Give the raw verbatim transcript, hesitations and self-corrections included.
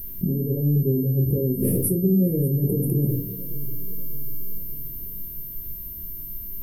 literalmente, de los actores. Siempre me, me cuestiono.